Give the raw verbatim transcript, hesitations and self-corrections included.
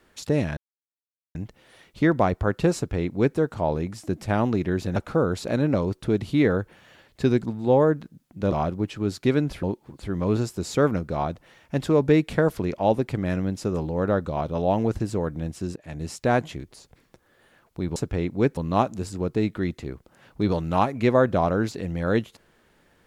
stand, hereby participate with their colleagues, the town leaders, in a curse and an oath to adhere to the Lord the God which was given through, through Moses the servant of God, and to obey carefully all the commandments of the Lord our God, along with his ordinances and his statutes. We will participate with, will not, this is what they agreed to. We will not give our daughters in marriage